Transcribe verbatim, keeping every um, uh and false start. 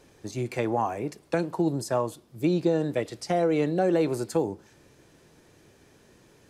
U K-wide don't call themselves vegan, vegetarian, no labels at all.